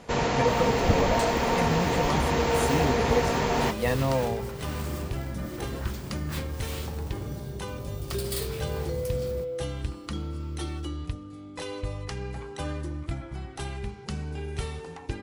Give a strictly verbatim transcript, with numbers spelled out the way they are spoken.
pero creo que ahora es mucho más flexible eso, y ya no...